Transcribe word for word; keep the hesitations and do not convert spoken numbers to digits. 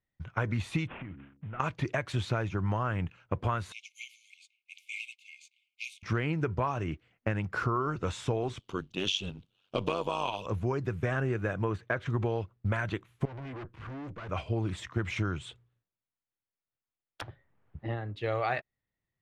I beseech you not to exercise your mind upon such revelries and vanities as drain the body and incur the soul's perdition. Above all, avoid the vanity of that most execrable magic formally reproved by the Holy Scriptures. And Joe, I